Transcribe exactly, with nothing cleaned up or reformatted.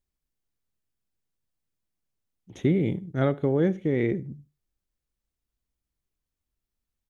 Sí, a lo que voy es que